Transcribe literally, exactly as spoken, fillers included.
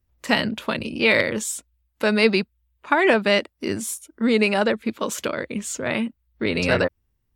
ten, twenty years. But maybe part of it is reading other people's stories, right? Reading right. other